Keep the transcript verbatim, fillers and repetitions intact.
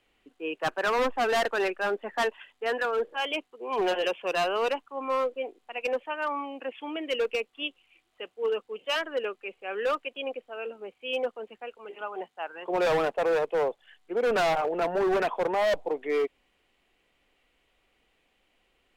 Pero vamos a hablar con el concejal Leandro González, uno de los oradores, como que, para que nos haga un resumen de lo que aquí se pudo escuchar, de lo que se habló, qué tienen que saber los vecinos. Concejal, ¿cómo le va? Buenas tardes. ¿Cómo le va? Buenas tardes a todos. Primero una, una muy buena jornada porque